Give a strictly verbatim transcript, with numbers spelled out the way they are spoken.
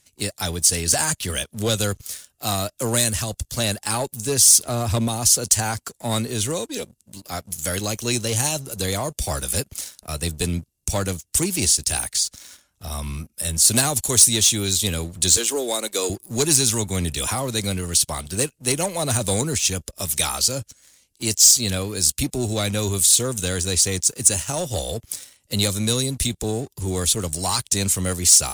I would say, is accurate. Whether uh, Iran helped plan out this uh, Hamas attack on Israel, you know, uh, very likely they have. They are part of it. Uh, they've been part of previous attacks. Um, and so now, of course, the issue is, you know, does Israel want to go? What is Israel going to do? How are they going to respond? Do they, they don't want to have ownership of Gaza. It's, you know, as people who I know who have served there, as they say, it's it's a hellhole. And you have a million people who are sort of locked in from every side.